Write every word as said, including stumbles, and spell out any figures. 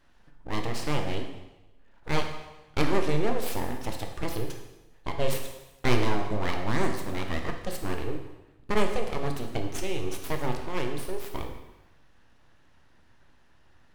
Rather slowly. I, I hardly know, sir, just at present. At least, I know who I was when I got up this morning, but I think I must have been changed several times since then.